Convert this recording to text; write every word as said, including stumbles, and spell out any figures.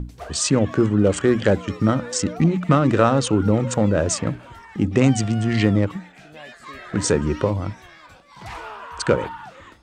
Si on peut vous l'offrir gratuitement, c'est uniquement grâce aux dons de fondations et d'individus généreux. Vous ne le saviez pas, hein? C'est correct.